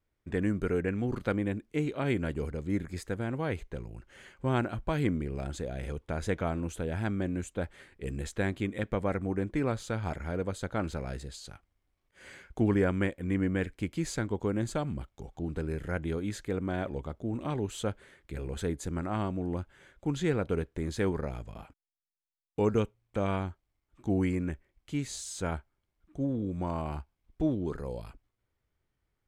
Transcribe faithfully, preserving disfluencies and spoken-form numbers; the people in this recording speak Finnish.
Miten ympyröiden murtaminen ei aina johda virkistävään vaihteluun, vaan pahimmillaan se aiheuttaa sekaannusta ja hämmennystä ennestäänkin epävarmuuden tilassa harhailevassa kansalaisessa. Kuulijamme nimimerkki Kissankokoinen sammakko kuunteli radioiskelmää lokakuun alussa kello seitsemän aamulla, kun siellä todettiin seuraavaa. Odottaa kuin kissa kuumaa puuroa.